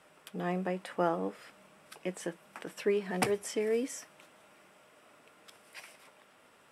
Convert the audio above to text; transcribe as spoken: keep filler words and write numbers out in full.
nine by twelve. It's a, the three hundred series.